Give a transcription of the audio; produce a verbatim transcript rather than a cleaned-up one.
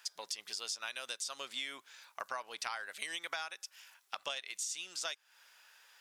basketball team. Because listen, I know that some of you are probably tired of hearing about it, uh, but it seems like